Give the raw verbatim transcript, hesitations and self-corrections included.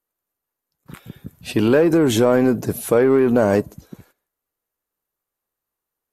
He later joined the Fairy Knight.